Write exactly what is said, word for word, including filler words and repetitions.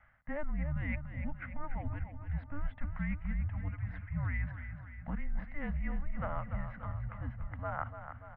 Stanley Lake looked for a moment disposed to break into one of his furies, but instead he only laughed his unpleasant laugh.